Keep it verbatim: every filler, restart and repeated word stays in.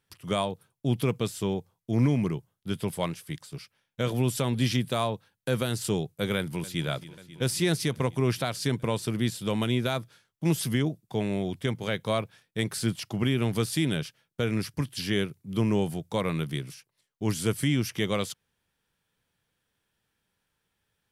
Portugal ultrapassou o número de telefones fixos. A revolução digital avançou a grande velocidade. A ciência procurou estar sempre ao serviço da humanidade, como se viu com o tempo recorde em que se descobriram vacinas para nos proteger do novo coronavírus. Os desafios que agora se